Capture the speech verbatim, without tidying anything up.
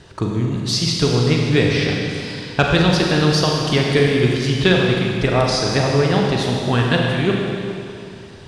commune Sisteronnet-Buèche. À présent, c'est un ensemble qui accueille le visiteur avec une terrasse verdoyante et son coin nature,